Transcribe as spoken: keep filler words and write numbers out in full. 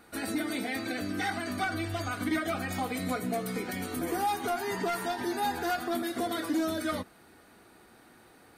Así mi gente, que es el pueblito más criollo de todito el continente. De todito el continente es el pueblito más criollo.